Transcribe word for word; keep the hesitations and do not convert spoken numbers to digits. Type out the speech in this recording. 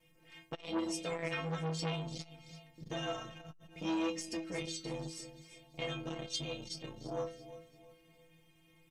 when the story will change the pigs to Christians, and I'm gonna change the wolf